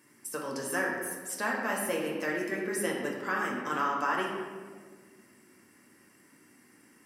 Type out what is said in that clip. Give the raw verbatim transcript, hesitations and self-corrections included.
Simple desserts. Start by saving thirty-three percent with Prime on all body,